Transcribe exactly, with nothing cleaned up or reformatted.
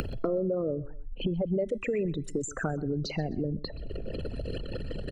Oh no, he had never dreamed of this kind of enchantment.